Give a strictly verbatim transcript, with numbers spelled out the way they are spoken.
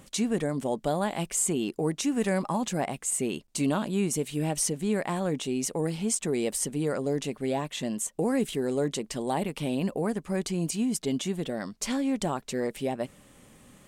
Juvederm Volbella X C or Juvederm Ultra X C. Do not use if you have severe allergies or a history of severe allergic reactions, or if you're allergic to lidocaine or the proteins used in Juvederm. Tell your doctor if you have a